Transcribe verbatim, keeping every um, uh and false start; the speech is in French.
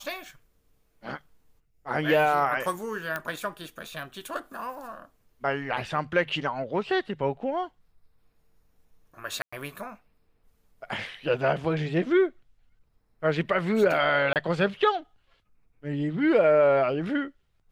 stage? Hein? Ah, y a... Entre vous, j'ai l'impression qu'il se passait un petit truc, non? Bah, il y a Simplet qui l'a engrossé, t'es pas au courant? Bon, bah, c'est arrivé quand? Il y a la dernière fois que je les ai vus. Enfin, j'ai pas vu euh, la conception. Mais j'ai vu, euh, j'ai vu.